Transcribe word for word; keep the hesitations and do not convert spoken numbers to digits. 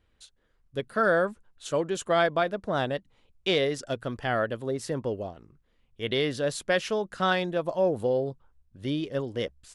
The curve, so described by the planet, is a comparatively simple one. It is a special kind of oval, the ellipse.